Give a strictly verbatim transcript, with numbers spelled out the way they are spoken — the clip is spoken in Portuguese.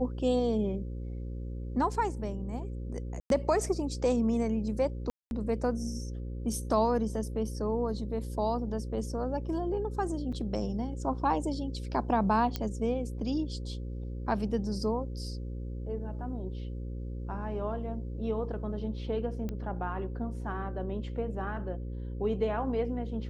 porque não faz bem, né? Depois que a gente termina ali de ver tudo, ver todos os stories das pessoas, de ver foto das pessoas, aquilo ali não faz a gente bem, né? Só faz a gente ficar pra baixo, às vezes, triste, a vida dos outros. Exatamente. Ai, olha, e outra, quando a gente chega assim do trabalho, cansada, mente pesada, o ideal mesmo é a gente